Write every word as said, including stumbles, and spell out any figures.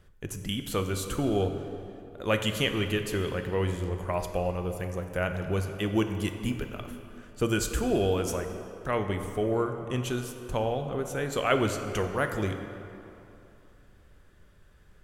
it's deep. So this tool, like you can't really get to it. Like I've always used a lacrosse ball and other things like that, and it wasn't, it wouldn't get deep enough. So this tool is like probably four inches tall, I would say. So I was directly